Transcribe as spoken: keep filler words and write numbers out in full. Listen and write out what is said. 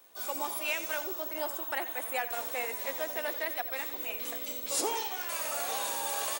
Como siempre, un contenido súper especial para ustedes. Esto es Cero Estrés y apenas comienza.